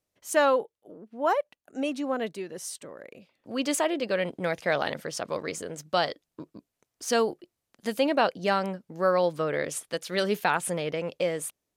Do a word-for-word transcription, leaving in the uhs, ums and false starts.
So what made you want to do this story? We decided to go to North Carolina for several reasons. But so the thing about young rural voters that's really fascinating is